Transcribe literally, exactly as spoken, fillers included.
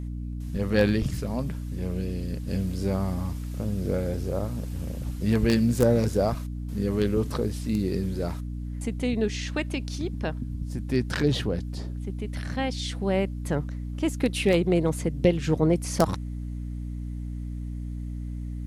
Il y avait Alexandre, il y avait Emza, Emza Lazare, il y avait Emza Lazare, il y avait l'autre aussi, Emza. C'était une chouette équipe. C'était très chouette. C'était très chouette. Qu'est-ce que tu as aimé dans cette belle journée de sortie ?